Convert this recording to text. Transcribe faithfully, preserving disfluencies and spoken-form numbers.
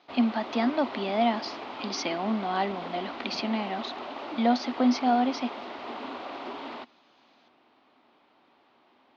En Pateando Piedras, el segundo álbum de Los Prisioneros, los secuenciadores